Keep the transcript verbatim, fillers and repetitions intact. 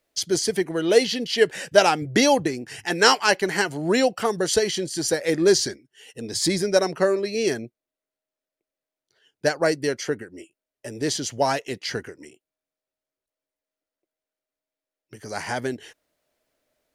specific relationship that I'm building. And now I can have real conversations to say, hey, listen, in the season that I'm currently in, that right there triggered me. And this is why it triggered me. Because I haven't